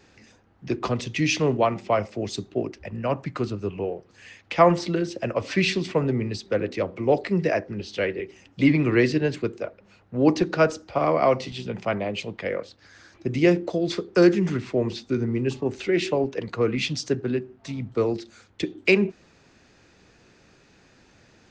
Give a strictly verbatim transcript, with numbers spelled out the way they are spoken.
the constitutional one fifty-four support and not because of the law. Councillors and officials from the municipality are blocking the administrator, leaving residents with the water cuts, power outages and financial chaos. The D A calls for urgent reforms to the municipal threshold and coalition stability bills to end